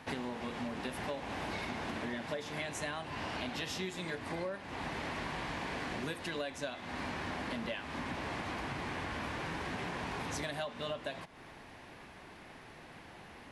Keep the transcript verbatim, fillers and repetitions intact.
Get a little bit more difficult. You're going to place your hands down and just using your core, lift your legs up and down. This is going to help build up that